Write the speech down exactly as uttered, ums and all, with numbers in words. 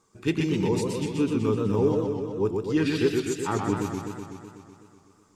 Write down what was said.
Pity most people do not know what deer shifts are good for.